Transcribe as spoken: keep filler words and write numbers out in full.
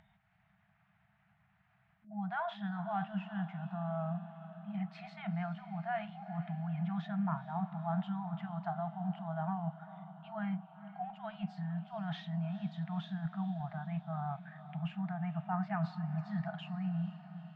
我当时的话就是觉得也其实也没有，就我在英国读研究生嘛，然后读完之后就找到工作，然后因为工作一直做了十年，一直都是跟我的那个读书的那个方向是一致的，所以